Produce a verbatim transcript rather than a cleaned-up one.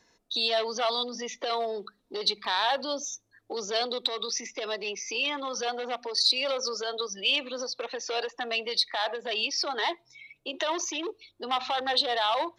que os alunos estão dedicados, usando todo o sistema de ensino, usando as apostilas, usando os livros, as professoras também dedicadas a isso, né? Então, sim, de uma forma geral,